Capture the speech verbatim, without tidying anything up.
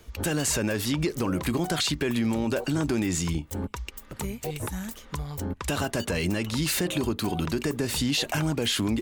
Thalassa navigue dans le plus grand archipel du monde, l'Indonésie. Taratata et Nagui fêtent le retour de deux têtes d'affiche, Alain Bachung